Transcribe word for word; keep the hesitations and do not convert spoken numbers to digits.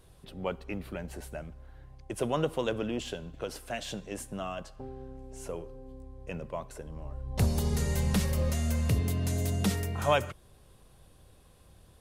what influences them. It's a wonderful evolution because fashion is not so in the box anymore. How I